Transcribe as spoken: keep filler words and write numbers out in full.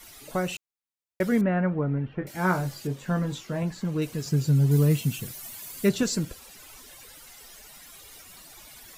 question every man and woman should ask to determine strengths and weaknesses in the relationship. It's just simple.